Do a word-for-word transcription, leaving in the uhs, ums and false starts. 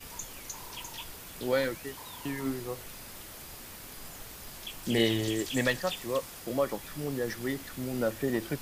Ouais, ok. Oui, oui, je vois. Mais, mais Minecraft, tu vois, pour moi, genre tout le monde y a joué, tout le monde a fait les trucs.